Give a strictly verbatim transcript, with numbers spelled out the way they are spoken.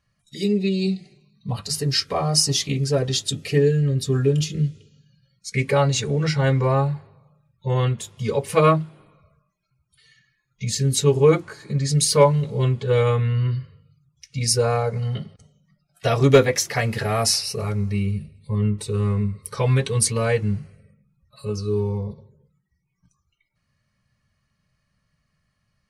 Irgendwie macht es dem Spaß, sich gegenseitig zu killen und zu lynchen. Es geht gar nicht ohne scheinbar. Und die Opfer, die sind zurück in diesem Song und ähm, die sagen, darüber wächst kein Gras, sagen die. Und ähm, komm mit uns leiden. Also